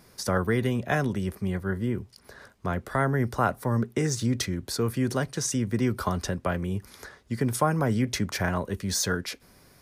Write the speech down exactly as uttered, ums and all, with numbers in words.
star rating, and leave me a review. My primary platform is YouTube, so if you'd like to see video content by me, you can find my YouTube channel if you search